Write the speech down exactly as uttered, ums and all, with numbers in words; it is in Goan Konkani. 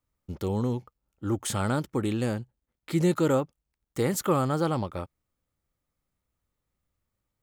गुंतवणूक लुकसाणांत पडिल्ल्यान कितें करप तेंच कळना जालां म्हाका.